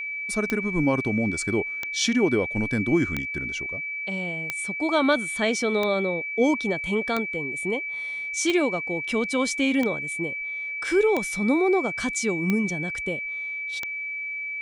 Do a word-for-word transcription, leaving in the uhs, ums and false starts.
されている部分もあると思うんですけど、資料ではこの点どういうふうに言ってるんでしょうか？えー、そこがまず最初のあの大きな転換点ですね。資料がこう強調しているのはですね、苦労そのものが価値を生むんじゃなくて、